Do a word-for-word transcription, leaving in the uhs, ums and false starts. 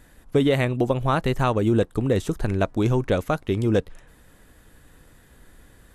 Về dài hạn, Bộ Văn hóa, Thể thao và Du lịch cũng đề xuất thành lập quỹ hỗ trợ phát triển du lịch.